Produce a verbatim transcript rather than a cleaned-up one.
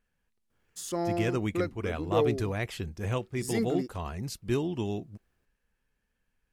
Together we can put our love into action to help people of all kinds build or